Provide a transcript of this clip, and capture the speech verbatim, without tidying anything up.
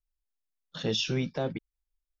jesuita